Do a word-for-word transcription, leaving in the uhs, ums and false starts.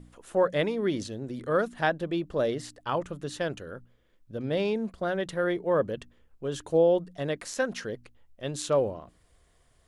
for any reason the Earth had to be placed out of the center, the main planetary orbit was called an eccentric, and so on.